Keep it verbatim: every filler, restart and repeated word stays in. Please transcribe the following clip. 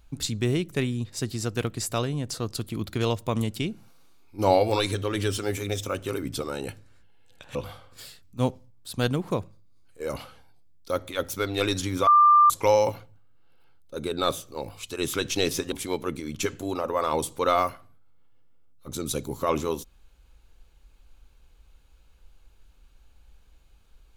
Příběhy, které se ti za ty roky staly, něco, co ti utkvělo v paměti? No, ono jich je tolik, že se mi všechny ztratili víceméně. No, jsme jednoucho. Jo, tak jak jsme měli dřív za sklo, tak jedna, no, čtyři slečny seděl přímo proti výčepu, narvaná hospoda, tak jsem se kochal, že